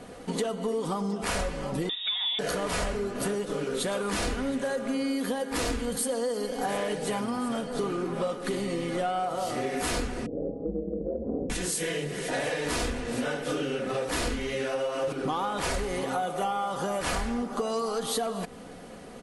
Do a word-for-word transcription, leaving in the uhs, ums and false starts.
जब हम तब भी खबर थे शर्मिंदगी है तुझसे ऐ जन्नतुल बक़िया, तुझसे ऐ जन्नतुल बक़िया। माँ के अदा है हमको शब